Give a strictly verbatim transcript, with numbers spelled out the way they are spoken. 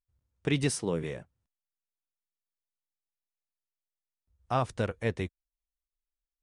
Предисловие. Автор этой